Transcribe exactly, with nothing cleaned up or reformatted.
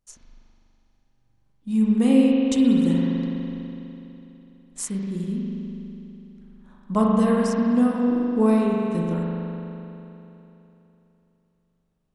You may do that, said he, but there is no way thither.